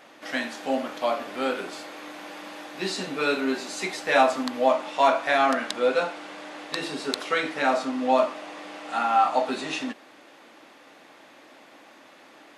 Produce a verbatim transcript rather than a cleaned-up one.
transformer type inverters. This inverter is a six thousand watt high power inverter. This is a three thousand watt uh, opposition